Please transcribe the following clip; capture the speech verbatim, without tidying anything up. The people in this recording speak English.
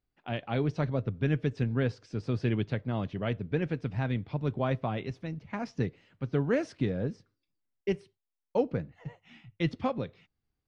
I, I always talk about the benefits and risks associated with technology, right? The benefits of having public Wi-Fi is fantastic, but the risk is it's open, it's public.